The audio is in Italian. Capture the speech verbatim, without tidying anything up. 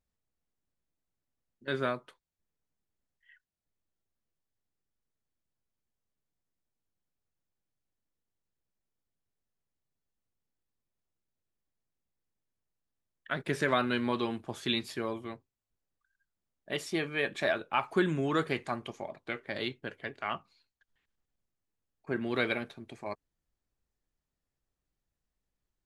Esatto. Anche se vanno in modo un po' silenzioso. Eh sì, è vero, cioè ha quel muro che è tanto forte, ok? Per carità, quel muro è veramente tanto forte.